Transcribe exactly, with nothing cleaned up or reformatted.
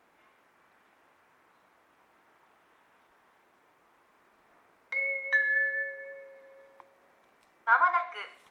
まもなく